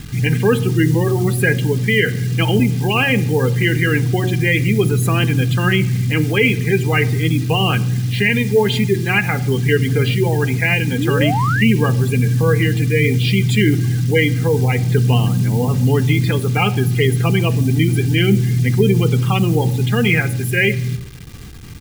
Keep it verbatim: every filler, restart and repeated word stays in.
and first-degree murder were set to appear. Now, only Brian Gore appeared here in court today. He was assigned an attorney and waived his right to any bond. Shannon Gore, she did not have to appear because she already had an attorney. He represented her here today, and she, too, waived her right to bond. Now, we'll have more details about this case coming up on the news at noon, including what the Commonwealth's attorney has to say.